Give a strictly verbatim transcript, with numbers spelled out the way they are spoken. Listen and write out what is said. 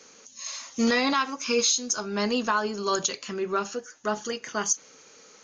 Known applications of many-valued logic can be roughly classified.